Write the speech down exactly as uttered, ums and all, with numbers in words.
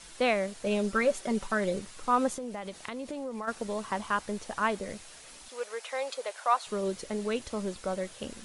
There, they embraced and parted, promising that if anything remarkable had happened to either, he would return to the crossroads and wait till his brother came.